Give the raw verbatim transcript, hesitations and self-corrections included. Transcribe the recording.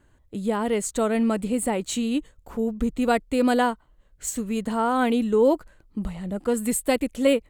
या रेस्टॉरंटमध्ये जायची खूप भीती वाटतेय मला. सुविधा आणि लोक भयानकच दिसतायत इथले.